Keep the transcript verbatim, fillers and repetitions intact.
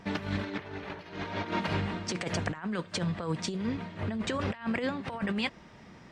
ជាកិច្ចចាប់ផ្ដើមលោកជឹង ពៅជីននឹងជួនដើមរឿងព័ត៌មាន